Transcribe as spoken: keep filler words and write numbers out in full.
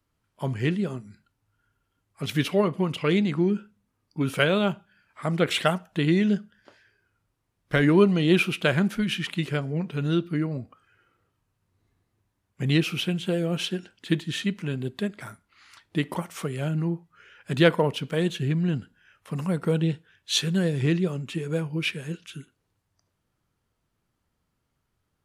om Helligånden. Altså vi tror jo på en treenig Gud, Gud Fader, ham der skabte det hele. Perioden med Jesus, da han fysisk gik her rundt hernede på jorden. Men Jesus han sagde jo også selv til disciplene dengang, det er godt for jer nu, at jeg går tilbage til himlen, for når jeg gør det, sender jeg Helligånden til at være hos jer altid.